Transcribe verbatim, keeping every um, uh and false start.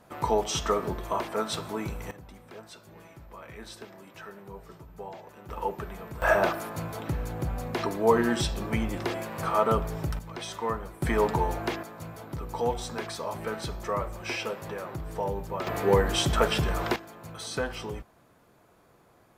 The Colts struggled offensively and defensively by instantly turning over the ball in the opening of the half. The Warriors immediately caught up by scoring a field goal. The Colts' next offensive drive was shut down, followed by a Warriors touchdown, essentially